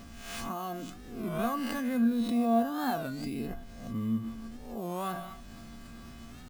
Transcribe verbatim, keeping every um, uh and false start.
Um, ibland kanske jag vill ut och göra äventyr. Mm. Och